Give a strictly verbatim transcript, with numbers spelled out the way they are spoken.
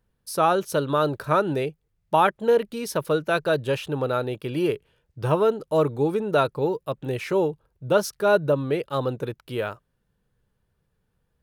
साल सलमान खान ने 'पार्टनर' की सफलता का जश्न मनाने के लिए धवन और गोविंदा को अपने शो 'दस का दम' में आमंत्रित किया।